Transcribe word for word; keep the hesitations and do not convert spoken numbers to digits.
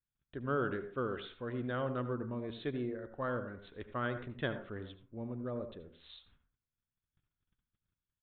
demurred at first, for he now numbered among his city acquirements a fine contempt for his woman relatives.